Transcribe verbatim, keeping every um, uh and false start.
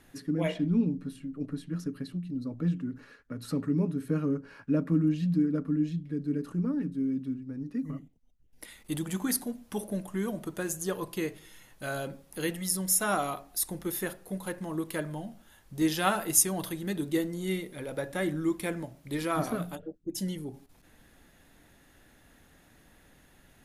Est-ce que même Ouais. chez nous, on peut, su- on peut subir ces pressions qui nous empêchent de, bah, tout simplement de faire euh, l'apologie de, l'apologie de, de l'être humain et de, de l'humanité, quoi. Mm. Et donc, du coup, est-ce qu'on, pour conclure, on peut pas se dire, OK, euh, réduisons ça à ce qu'on peut faire concrètement localement. Déjà, essayons, entre guillemets, de gagner la bataille localement. Déjà, C'est ça. à, à notre petit niveau.